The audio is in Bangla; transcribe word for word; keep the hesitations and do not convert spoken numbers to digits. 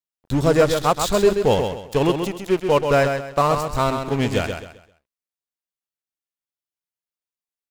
দু হাজার সাত সালের পর চলচ্চিত্রের পর্দায় তাঁর স্থান কমে যায়।